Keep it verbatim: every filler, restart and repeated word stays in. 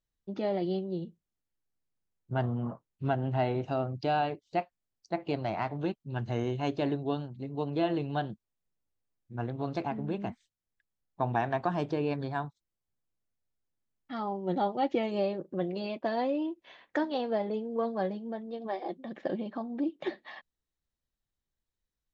Bạn chơi là game gì? mình mình thì thường chơi chắc chắc game này ai cũng biết, mình thì hay chơi Liên Quân, Liên Quân với Liên Minh, mà Liên Quân chắc ai cũng biết à. Ừm, Còn bạn bạn có hay chơi game gì không? Hông, mình không có chơi game, mình nghe tới có nghe về Liên Quân và Liên Minh nhưng mà thực sự thì không biết.